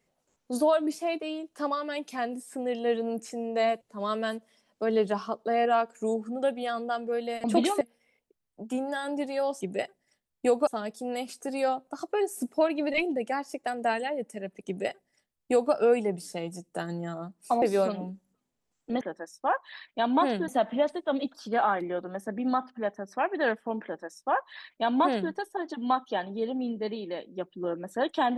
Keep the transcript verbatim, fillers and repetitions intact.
Zor bir şey değil. Tamamen kendi sınırların içinde, tamamen böyle rahatlayarak, ruhunu da bir yandan böyle çok se- dinlendiriyor gibi. Yoga sakinleştiriyor. Daha böyle spor gibi değil de gerçekten derler ya terapi gibi. Yoga öyle bir şey cidden ya. Ama seviyorum. Pilates var. Ya mat hmm. mesela pilates ama ikili ayrılıyordu. Mesela bir mat pilates var, bir de reform pilates var. Ya mat hmm. pilates sadece mat yani yeri minderiyle yapılıyor mesela. Kendi